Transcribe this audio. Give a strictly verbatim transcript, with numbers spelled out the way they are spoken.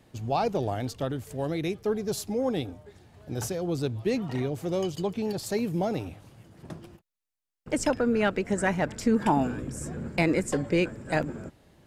Why the line started forming at eight thirty this morning, and the sale was a big deal for those looking to save money. It's helping me out because I have two homes, and it's a big uh,